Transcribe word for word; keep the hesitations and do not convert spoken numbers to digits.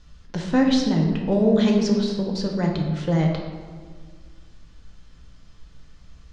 The first note, all Hazel's thoughts of Redding fled.